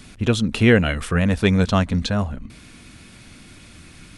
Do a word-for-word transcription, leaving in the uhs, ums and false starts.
He doesn't care now for anything that I can tell him.